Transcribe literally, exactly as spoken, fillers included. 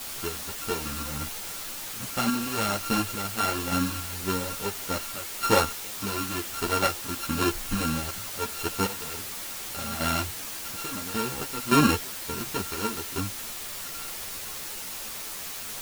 situationen. Familjerättsliga hallen var ofta kort med just för det var liksom uppnummer och så frågor. Det är oftast roligt, det är så roligt.